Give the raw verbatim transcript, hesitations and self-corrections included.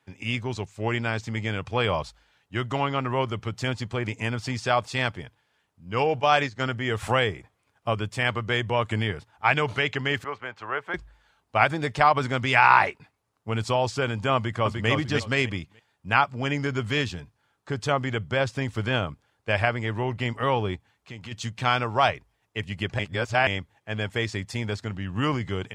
and Eagles or 49ers team again in the playoffs. You're going on the road to potentially play the N F C South champion. Nobody's going to be afraid of the Tampa Bay Buccaneers. I know Baker Mayfield's been terrific, but I think the Cowboys are going to be all right when it's all said and done because, because maybe, just maybe, not winning the division could tell me the best thing for them, that having a road game early can get you kind of right if you get paid this game and then face a team that's going to be really good.